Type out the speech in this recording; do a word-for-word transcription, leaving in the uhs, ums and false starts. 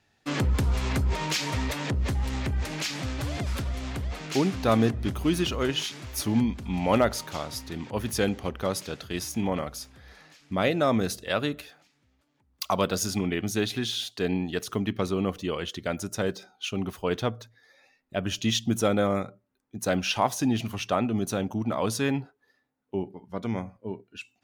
Und damit begrüße ich euch zum Monarchscast, dem offiziellen Podcast der Dresden Monarchs. Mein Name ist Erik, aber das ist nun nebensächlich, denn jetzt kommt die Person, auf die ihr euch die ganze Zeit schon gefreut habt. Er besticht mit seiner, mit seinem scharfsinnigen Verstand und mit seinem guten Aussehen. Oh, warte mal. Oh, ich,